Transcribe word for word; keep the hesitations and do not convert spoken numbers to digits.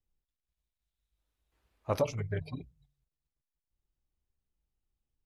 Attends, je vais vérifier.